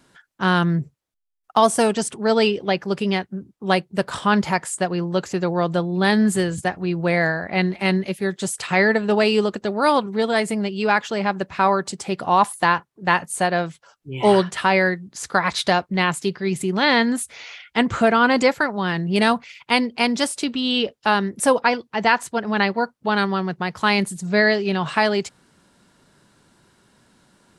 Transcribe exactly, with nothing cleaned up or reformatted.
Um, also just really like looking at like the context that we look through the world, the lenses that we wear. And, and if you're just tired of the way you look at the world, realizing that you actually have the power to take off that, that set of yeah. old, tired, scratched up, nasty, greasy lens and put on a different one, you know, and, and just to be, um, so I, that's when, when I work one-on-one with my clients, it's very, you know, highly